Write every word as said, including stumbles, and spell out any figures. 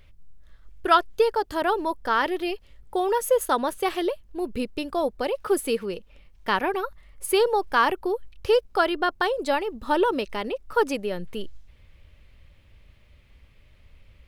ପ୍ରତ୍ୟେକ ଥର ମୋ କାର୍‌ରେ କୌଣସି ସମସ୍ୟା ହେଲେ ମୁଁ ଭି.ପି.ଙ୍କ ଉପରେ ଖୁସି ହୁଏ, କାରଣ ସେ ମୋ କାର୍‌କୁ ଠିକ୍ କରିବା ପାଇଁ ଜଣେ ଭଲ ମେକାନିକ୍ ଖୋଜିଦିଅନ୍ତି।